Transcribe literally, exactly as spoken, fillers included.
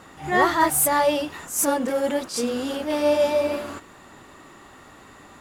Rahasai sonduru jiwe.